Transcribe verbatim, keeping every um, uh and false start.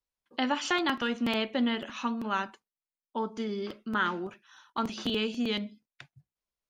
Efallai nad oedd neb yn yr honglad o dŷ mawr, ond hi ei hun.